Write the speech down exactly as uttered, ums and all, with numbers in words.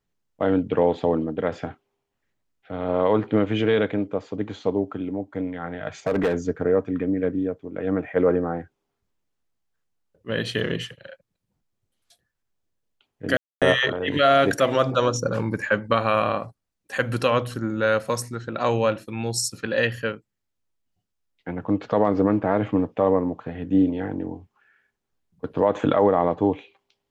وأيام الدراسة والمدرسة. فقلت ما فيش غيرك أنت الصديق الصدوق اللي ممكن يعني أسترجع الذكريات الجميلة ديت والأيام الحلوة دي معايا. ماشي يا باشا. أنت ايه بقى بت... اكتر مادة مثلا بتحبها؟ تحب تقعد في الفصل في الاول، في النص، في الاخر؟ أنا كنت طبعا زي ما أنت عارف من الطلبة المجتهدين يعني، وكنت بقعد في الأول على طول.